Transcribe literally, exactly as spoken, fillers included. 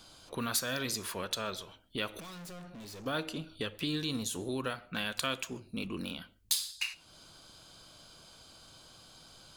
kuna sayari zifuatazo. Ya kwanza ni Zebaki, ya pili ni Zuhura na ya tatu ni Dunia.